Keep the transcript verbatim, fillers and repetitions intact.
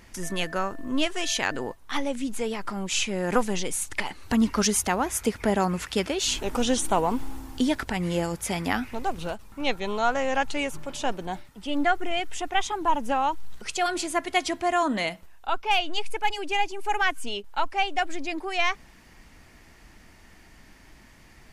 z niego nie wysiadł, ale widzę jakąś rowerzystkę. Pani korzystała z tych peronów kiedyś? Ja korzystałam. I jak pani je ocenia? No dobrze, nie wiem, no ale raczej jest potrzebne. Dzień dobry, przepraszam bardzo. Chciałam się zapytać o perony. Okej, okay, nie chce pani udzielać informacji. Okej, okay, dobrze, dziękuję.